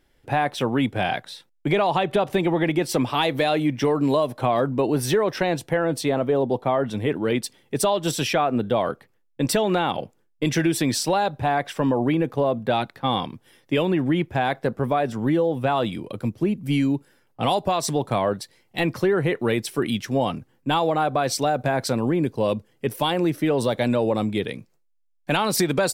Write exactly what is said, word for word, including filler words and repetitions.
Packs or repacks. We get all hyped up thinking we're going to get some high-value Jordan Love card, but with zero transparency on available cards and hit rates, it's all just a shot in the dark. Until now, introducing Slab Packs from arena club dot com, the only repack that provides real value, a complete view on all possible cards, and clear hit rates for each one. Now when I buy Slab Packs on Arena Club, it finally feels like I know what I'm getting. And honestly, the best